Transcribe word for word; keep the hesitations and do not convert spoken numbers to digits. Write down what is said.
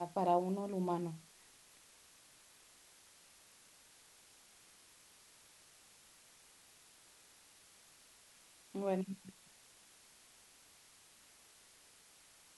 para uno el humano. Bueno,